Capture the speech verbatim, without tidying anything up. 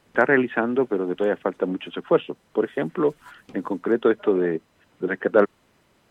está realizando, pero que todavía faltan muchos esfuerzos. Por ejemplo, en concreto esto de, de rescatar